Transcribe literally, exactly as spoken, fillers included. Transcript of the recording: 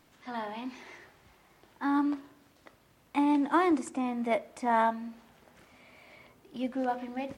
Hello, Anne. Um, and I understand that um, you grew up in Redfern.